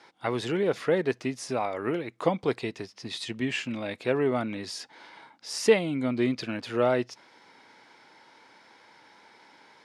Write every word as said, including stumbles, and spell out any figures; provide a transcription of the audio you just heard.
I was really afraid that it's a really complicated distribution, like everyone is saying on the internet, right?